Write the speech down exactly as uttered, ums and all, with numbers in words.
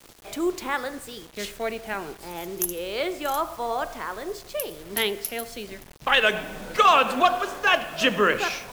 Two talents each. Here's forty talents. And here's your four talents change. Thanks. Hail Caesar. By the gods, what was that gibberish?